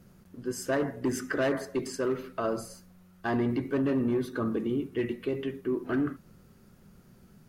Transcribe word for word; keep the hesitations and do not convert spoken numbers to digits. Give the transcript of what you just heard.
The site describes itself as "an independent news company dedicated to